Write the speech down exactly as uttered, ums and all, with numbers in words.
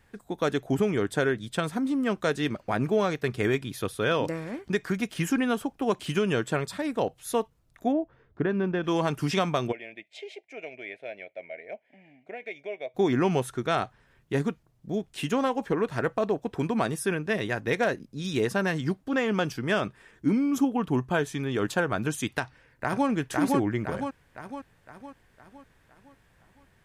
그것까지 고속 열차를 이천삼십 년까지 완공하겠다는 계획이 있었어요. 네. 근데 그게 기술이나 속도가 기존 열차랑 차이가 없었고 그랬는데도 한 두 시간 반 걸리는데 칠십조 정도 예산이었단 말이에요. 음. 그러니까 이걸 갖고 일론 머스크가 야 이거 뭐 기존하고 별로 다를 바도 없고 돈도 많이 쓰는데 야 내가 이 예산의 한 육분의 일만 주면 음속을 돌파할 수 있는 열차를 만들 수 있다라고 하는 그 트윗에 올린 거예요. 라고, 라고, 라고, 라고, 라고.